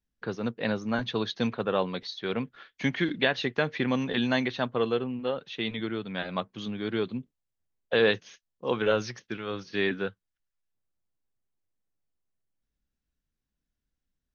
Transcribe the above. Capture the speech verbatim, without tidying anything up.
kazanıp en azından çalıştığım kadar almak istiyorum. Çünkü gerçekten firmanın elinden geçen paraların da şeyini görüyordum, yani makbuzunu görüyordum. Evet, o birazcık sinir bozucuydu.